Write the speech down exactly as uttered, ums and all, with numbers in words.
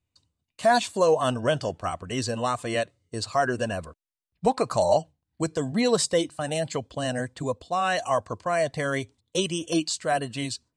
Cash flow on rental properties in Lafayette is harder than ever. Book a call with the Real Estate Financial Planner to apply our proprietary eighty-eight strategies